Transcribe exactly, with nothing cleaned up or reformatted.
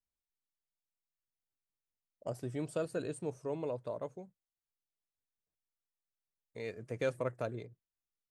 اصل في مسلسل اسمه فروم، لو تعرفه. إيه، انت كده اتفرجت عليه؟